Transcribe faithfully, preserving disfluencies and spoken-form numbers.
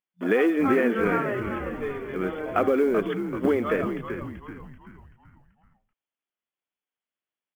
Ladies and gentlemen, it was Abaluna's Quintet.